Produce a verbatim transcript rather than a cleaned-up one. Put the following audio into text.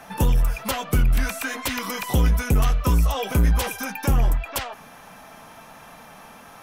Bauchnabelpiercing, ihre Freundin hat das auch. Baby busted down.